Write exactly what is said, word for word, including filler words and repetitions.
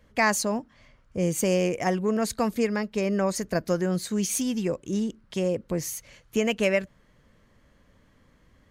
caso, eh, se, algunos confirman que no se trató de un suicidio y que pues tiene que ver